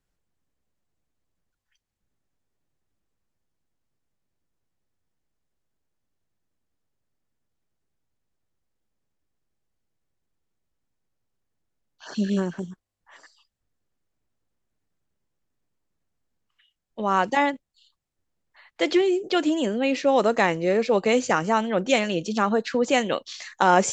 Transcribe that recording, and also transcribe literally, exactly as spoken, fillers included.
哇，但是但就就听你这么一说，我都感觉就是我可以想象那种电影里经常会出现那种呃